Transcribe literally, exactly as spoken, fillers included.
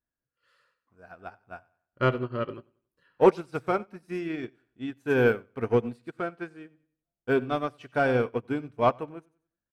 Да, да, да. Гарно, гарно. Отже, це фентезі, і це пригодницьке фентезі. На нас чекає один-два томи.